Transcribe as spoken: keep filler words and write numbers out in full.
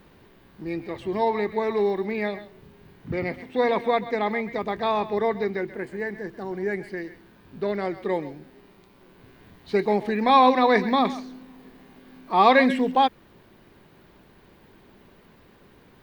Mientras su noble pueblo dormía, Venezuela fue arteramente atacada por orden del presidente estadounidense Donald Trump. Se confirmaba una vez más, ahora en su patria,